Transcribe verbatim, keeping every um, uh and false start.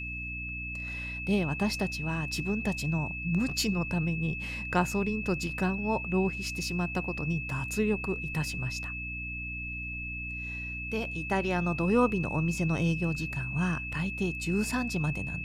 で、私たちは自分たちの無知のためにガソリンと時間を浪費してしまったことに脱力いたしました。で、イタリアの土曜日のお店の営業時間は大抵じゅうさんじまでなん